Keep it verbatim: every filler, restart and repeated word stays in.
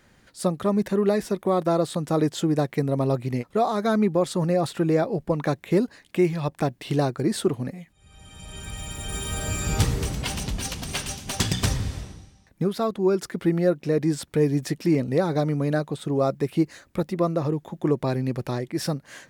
संक्रमितहरूलाई सरकारद्वारा सञ्चालित सुविधा केन्द्रमा लगिने र आगामी वर्ष हुने अस्ट्रेलिया ओपनका खेल केही हप्ता ढिला गरी सुरु हुने। न्यू साउथ वेल्सकी प्रिमियर ग्ल्याडिस पेरिजिक्लियनले आगामी महिनाको सुरुवातदेखि प्रतिबन्धहरू खुकुलो पारिने बताएकी छन्।